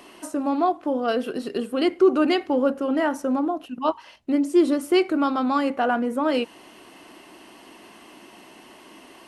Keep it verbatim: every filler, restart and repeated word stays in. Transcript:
ce moment pour, euh, je, je- je voulais tout donner pour retourner à ce moment, tu vois, même si je sais que ma maman est à la maison et